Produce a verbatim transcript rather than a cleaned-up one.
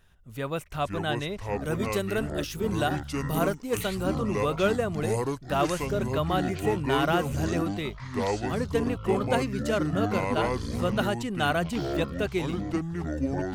व्यवस्थापनाने रविचंद्रन अश्विनला भारतीय संघातून वगळल्यामुळे गावस्कर कमालीचे नाराज झाले होते आणि त्यांनी कोणताही विचार न करता स्वतःची नाराजी व्यक्त केली.